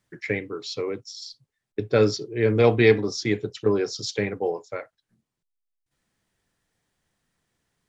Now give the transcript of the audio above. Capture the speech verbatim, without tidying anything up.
chambers. So it's it does, and they'll be able to see if it's really a sustainable effect.